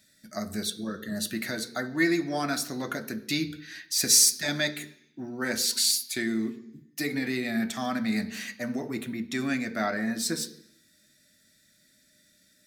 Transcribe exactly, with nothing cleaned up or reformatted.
of this work. And it's because I really want us to look at the deep systemic risks to dignity and autonomy and, and what we can be doing about it. And it's just